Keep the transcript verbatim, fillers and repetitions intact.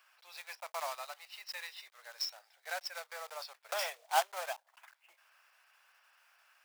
Tu usi questa parola, l'amicizia è reciproca, Alessandro. Grazie davvero della sorpresa. Bene, allora